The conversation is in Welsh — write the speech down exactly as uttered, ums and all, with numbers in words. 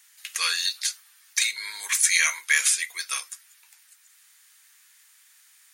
Deud dim wrthi am beth ddigwyddodd.